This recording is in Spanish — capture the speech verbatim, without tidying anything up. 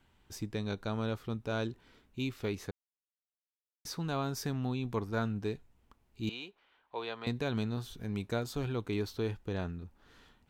sí tenga cámara frontal y Face I D. Es un avance muy importante y obviamente, al menos en mi caso, es lo que yo estoy esperando.